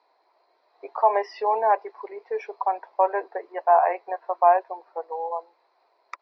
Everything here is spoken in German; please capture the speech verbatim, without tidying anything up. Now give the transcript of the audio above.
Die Kommission hat die politische Kontrolle über ihre eigene Verwaltung verloren.